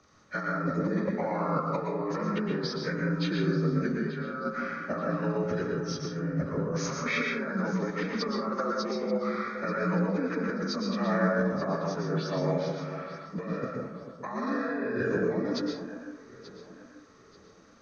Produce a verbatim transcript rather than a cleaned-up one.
And we are open into the new year, and I hope it's refreshing. I hope it keeps us out of that school, and I hope you can get some time out for yourself. But I wanted to